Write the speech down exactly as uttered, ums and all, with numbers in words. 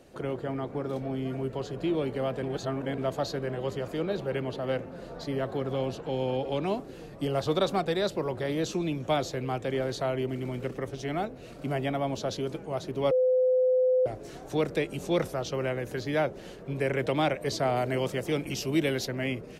Creo que hay un acuerdo muy, muy positivo y que va a tener en la fase de negociaciones. Veremos a ver si de acuerdos o, o no. Y en las otras materias, por lo que hay es un impasse en materia de salario mínimo interprofesional y mañana vamos a, a situar fuerte y fuerza sobre la necesidad de retomar esa negociación y subir el S M I.